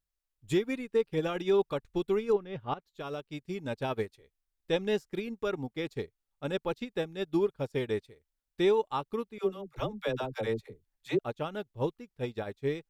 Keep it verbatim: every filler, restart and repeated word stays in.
જેવી રીતે ખેલાડીઓ કઠપૂતળીઓને હાથચાલાકીથી નચાવે છે, તેમને સ્ક્રીન પર મૂકે છે અને પછી તેમને દૂર ખસેડે છે, તેઓ આકૃતિઓનો ભ્રમ પેદા કરે છે જે અચાનક ભૌતિક થઈ જાય છે